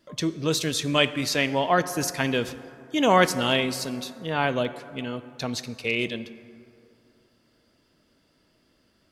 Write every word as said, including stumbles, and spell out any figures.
to listeners who might be saying, well, art's this kind of, you know, art's nice, and yeah, I like, you know, Thomas Kinkade, and